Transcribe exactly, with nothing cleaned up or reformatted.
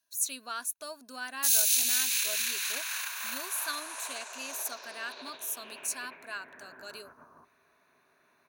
श्रीवास्तवद्वारा रचना गरिएको यो साउन्डट्र्याकले सकारात्मक समीक्षा प्राप्त गर्यो।